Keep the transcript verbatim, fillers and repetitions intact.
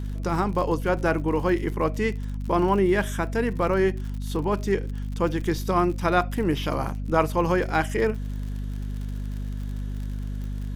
متهم به عضویت در گروه‌های افراطی به عنوان یک خطری برای ثبات تاجیکستان تلقی می شود. در سالهای اخیر